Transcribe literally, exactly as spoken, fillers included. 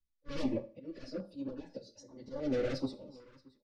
Por ejemplo, en un caso, fibroblastos se convirtieron en neuronas funcionales.